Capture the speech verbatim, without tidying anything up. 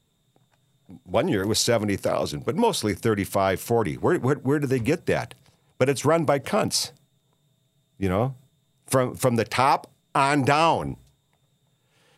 one year it was seventy thousand, but mostly thirty-five, forty. Where, where, where do they get that? But it's run by cunts, you know, from, from the top on down.